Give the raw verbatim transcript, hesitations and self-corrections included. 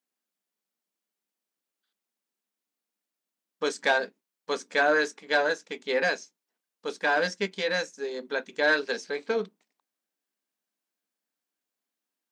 Pues cada, pues cada vez que cada vez que quieras, pues cada vez que quieras eh, platicar al respecto,